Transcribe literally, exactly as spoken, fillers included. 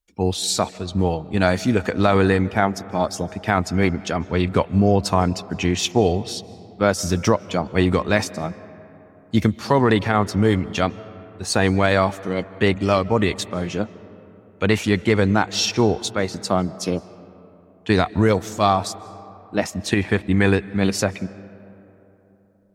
or suffers more. You know, if you look at lower limb counterparts like a counter movement jump where you've got more time to produce force versus a drop jump where you've got less time, you can probably counter movement jump the same way after a big lower body exposure. But if you're given that short space of time to do that real fast, less than two hundred fifty millisecond